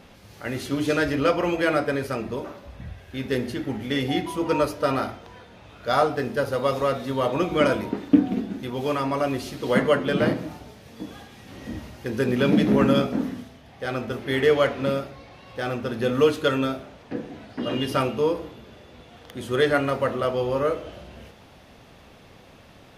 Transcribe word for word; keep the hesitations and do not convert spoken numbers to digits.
आणि शिवसेना जिल्हा प्रमुख या नात्याने सांगतो की त्यांची कुठलीही चूक नसताना काल त्यांच्या सभागृहात जी वागणूक मिळाली ती बघून आम्हाला निश्चित वाईट वाटलेलं आहे। त्यांचं निलंबित होणं, त्यानंतर पेढे वाटणं, त्यानंतर जल्लोष करणं, पण मी सांगतो की सुरेश अण्णा पाटलाबरोबर